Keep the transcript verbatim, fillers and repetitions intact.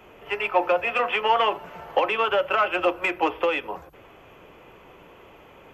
Niko, kad izručimo onog, oni ima da traže dok mi postojimo.